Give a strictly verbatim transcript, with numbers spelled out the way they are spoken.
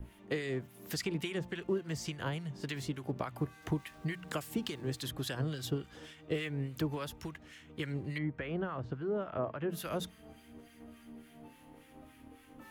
øh, forskellige dele af spillet ud med sine egne. Så det vil sige, at du kunne bare kunne putte nyt grafik ind, hvis det skulle se anderledes ud. Øh, du kunne også putte jamen, nye baner og så videre. Og, og det vil så også